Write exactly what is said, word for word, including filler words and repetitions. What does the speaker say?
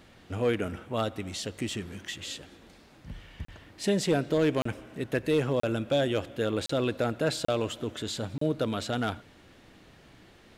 hoidon vaativissa kysymyksissä. Sen sijaan toivon, että T H L:n pääjohtajalle sallitaan tässä alustuksessa muutama sana